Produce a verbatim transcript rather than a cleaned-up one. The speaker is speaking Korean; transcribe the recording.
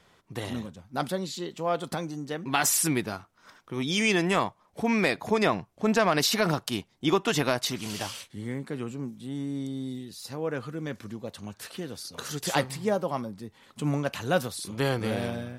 네. 하는 거죠. 남창희 씨 좋아하죠, 당진잼? 맞습니다. 그리고 이 위는요. 혼맥, 혼영, 혼자만의 시간 갖기. 이것도 제가 즐깁니다. 이게 그러니까 요즘 이 세월의 흐름의 부류가 정말 특이해졌어. 그렇죠. 아니, 특이하다고 하면 이제 좀 뭔가 달라졌어. 네네. 네.